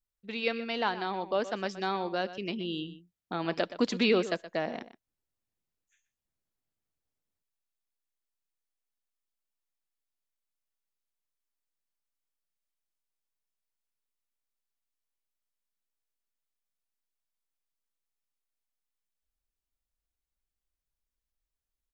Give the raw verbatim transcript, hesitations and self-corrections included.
ब्रियम में लाना होगा और समझना होगा कि नहीं, हाँ, मतलब कुछ भी हो सकता है।